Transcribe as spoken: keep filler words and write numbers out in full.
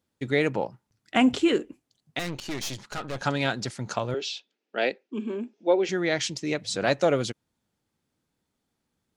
degradable. And cute. And cute. She's they're coming out in different colors, right? Mm-hmm. What was your reaction to the episode? I thought it was a